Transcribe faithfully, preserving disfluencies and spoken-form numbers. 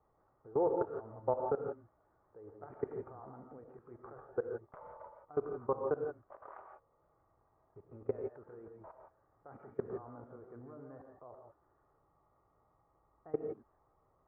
We've also got on the bottom the backup compartment, which if we press the open button, we can get to the battery compartment, so we can run this off eight